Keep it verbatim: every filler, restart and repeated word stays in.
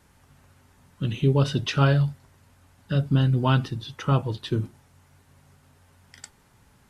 When he was a child, that man wanted to travel too.